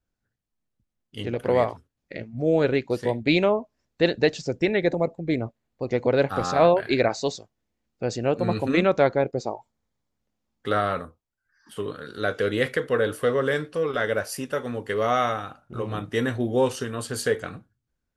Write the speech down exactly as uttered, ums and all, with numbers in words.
Yo lo he probado. Increíble. Es muy rico y Sí. con vino. tiene- De hecho, se tiene que tomar con vino porque el cordero es Ah, pesado y bueno. grasoso. Entonces, si no lo tomas con Ujú, vino, te va a caer pesado. claro. Su- la teoría es que por el fuego lento la grasita como que va, lo Ujú. mantiene jugoso y no se seca, ¿no?